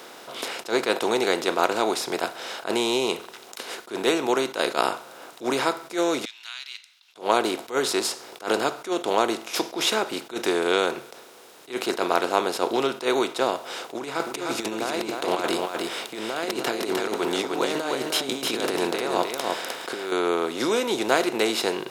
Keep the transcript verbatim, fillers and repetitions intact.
자, 그러니까 동현이가 이제 말을 하고 있습니다. 아니 그 내일 모레 있다 아이가 우리 학교 유나이티드 동아리 vs 다른 학교 동아리 축구 시합이 있거든. 이렇게 일단 말을 하면서 운을 떼고 있죠. 우리 학교 유나이티드 동아리, 유나이티드 하게 되면 여러분 유엔아이티티가 되는데요. 그 유엔이 유나이티드 네이션